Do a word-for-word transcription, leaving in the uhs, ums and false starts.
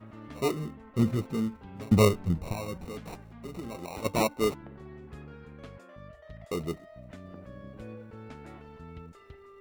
Important, interesting, number in politics. This is a lot about this. So this